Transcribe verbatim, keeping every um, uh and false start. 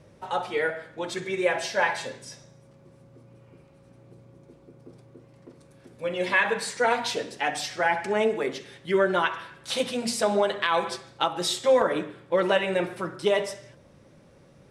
up here, which would be the abstractions. When you have abstractions, abstract language, you are not kicking someone out of the story or letting them forget